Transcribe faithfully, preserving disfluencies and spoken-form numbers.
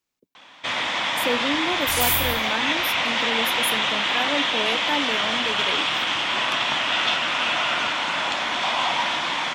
Segundo de cuatro hermanos, entre los que se encontraba el poeta León de Greiff.